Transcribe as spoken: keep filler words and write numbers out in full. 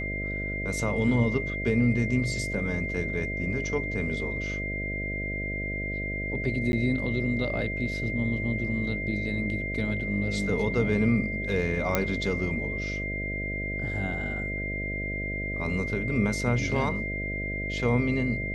Mesela onu alıp benim dediğim sisteme entegre ettiğinde çok temiz olur. O peki dediğin o durumda I P sızma mızma durumları, birilerinin girip görme durumları. İşte o da benim e, ayrıcalığım olur. Ha. Anlatabildim mi? Mesela şu an Xiaomi'nin